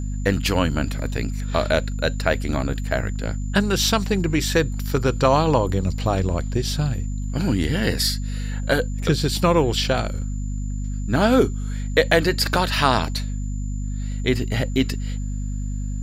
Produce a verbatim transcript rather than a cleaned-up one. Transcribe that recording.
enjoyment, I think, uh, at, at taking on a character. And there's something to be said for the dialogue in a play like this, eh? Oh, yes. Because uh, it's not all show. No, and it's got heart. It it